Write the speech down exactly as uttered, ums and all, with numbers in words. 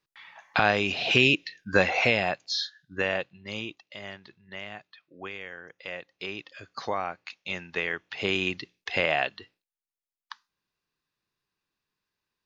I hate the hats that Nate and Nat wear at eight o'clock in their paid pad.